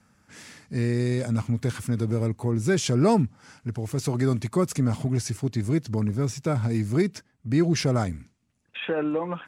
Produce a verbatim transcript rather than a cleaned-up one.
אנחנו תכף נדבר על כל זה. שלום לפרופסור גדעון טיקוצקי מהחוג לספרות עברית באוניברסיטה העברית בירושלים. שלום לכם.